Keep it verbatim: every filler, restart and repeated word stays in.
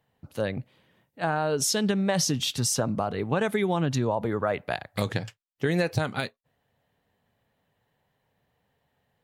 thing. Uh, send a message to somebody. Whatever you want to do, I'll be right back. Okay. During that time, I...